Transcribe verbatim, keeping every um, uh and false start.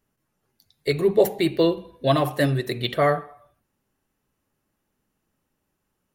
A group of people, one of them with a guitar.